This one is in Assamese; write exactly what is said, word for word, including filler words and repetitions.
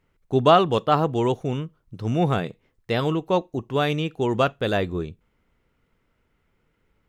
কোবাল বতাহ বৰষুণ ধুমুহাই তেওঁলোকক উটুৱাই নি কৰবাত পেলায়গৈ